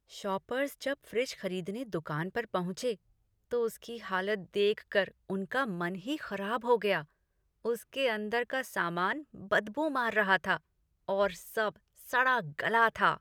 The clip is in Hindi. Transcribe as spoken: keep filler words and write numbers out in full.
शॉपर्स जब फ्रिज खरीदने दुकान पर पहुँचे तो उसकी हालत देखकर उनका मन ही खराब हो गया। उसके अंदर का सामान बदबू मार रहा था और सब सड़ा गला था।